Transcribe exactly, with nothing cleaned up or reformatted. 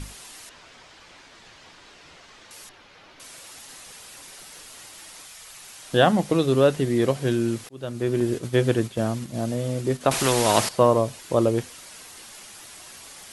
يا عم كله دلوقتي بيروح للفود اند بيفرج يا عم، يعني بيفتح له عصارة ولا بيفتح